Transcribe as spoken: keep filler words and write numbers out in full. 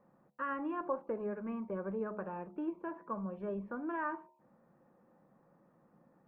Anya posteriormente abrió para artistas como Jason Mraz,